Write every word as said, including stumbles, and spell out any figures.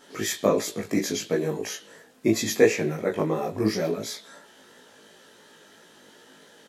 Els principals partits espanyols insisteixen a reclamar a Brussel·les